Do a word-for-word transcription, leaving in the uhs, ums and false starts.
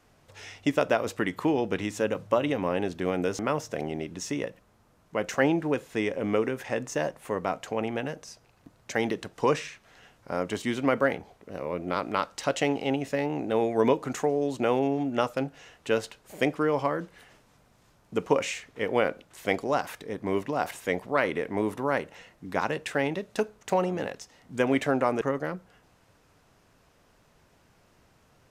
He thought that was pretty cool, but he said, a buddy of mine is doing this mouse thing, you need to see it. I trained with the Emotive headset for about twenty minutes, trained it to push, uh, just using my brain, you know, not, not touching anything, no remote controls, no nothing, just think real hard. The push, it went, think left, it moved left, think right, it moved right. Got it trained, it took twenty minutes. Then we turned on the program.